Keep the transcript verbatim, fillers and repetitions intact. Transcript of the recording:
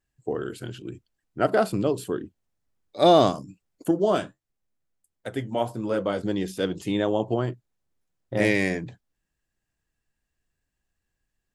for her, essentially. And I've got some notes for you. Um, for one, I think Boston led by as many as seventeen at one point. Yeah. And